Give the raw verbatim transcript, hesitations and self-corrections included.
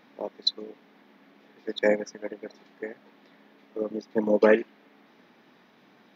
आप इसको जैसे चाहे वैसे खड़े कर सकते हैं। तो हम इसमें मोबाइल